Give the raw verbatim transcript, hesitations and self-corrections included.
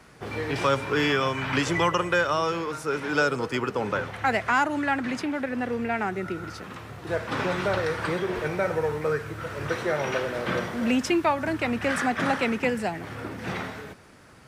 Bleaching പൗഡറിന്റെ ആ ഇതിലായിരുന്നു തീപിടുത്തം ഉണ്ടായത്? അതെ, ആ റൂമിലാണ്, ബ്ലീച്ചിങ് പൗഡർ ഇരുന്ന റൂമിലാണ് ആദ്യം തീ പിടിച്ചത്. ബ്ലീച്ചിങ് പൗഡറും കെമിക്കൽസ്, മറ്റുള്ള കെമിക്കൽസ് ആണ്.